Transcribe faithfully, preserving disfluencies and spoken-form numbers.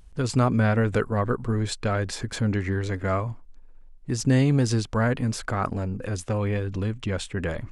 does not matter that Robert Bruce died six hundred years ago. His name is as bright in Scotland as though he had lived yesterday.